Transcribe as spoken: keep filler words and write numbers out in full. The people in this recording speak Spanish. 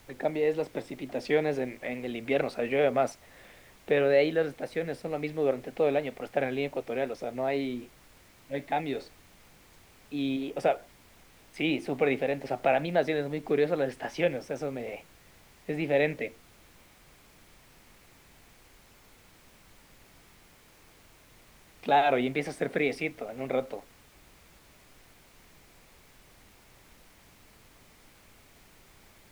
que cambia es las precipitaciones en, en el invierno, o sea, llueve más. Pero de ahí las estaciones son lo mismo durante todo el año por estar en la línea ecuatorial, o sea, no hay, no hay cambios. Y, o sea, sí, súper diferente. O sea, para mí más bien es muy curioso las estaciones, o sea, eso me, es diferente. Claro, y empieza a ser friecito en un rato.